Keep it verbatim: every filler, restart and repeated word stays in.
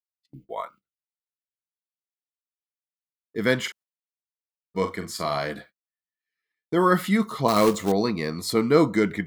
one. Eventually, book inside. There were a few clouds rolling in, so no good could